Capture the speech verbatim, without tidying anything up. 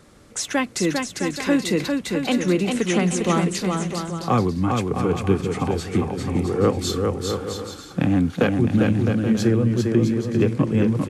Extracted, extracted, coated, coated, and ready and for transplant. I would much prefer to do the trials here than anywhere else, and that would mean that New Zealand would be definitely in the